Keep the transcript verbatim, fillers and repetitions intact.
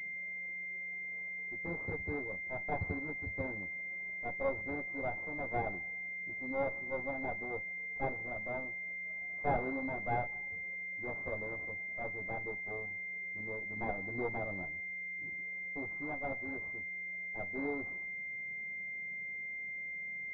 E tenho certeza, a parceria que tenho com o presidente de Iracema Vale e com o nosso governador Carlos Brandão, farei um mandato de excelência para ajudar meu povo do meu, do, Mar, do meu Maranhão. Por fim, agradeço a Deus,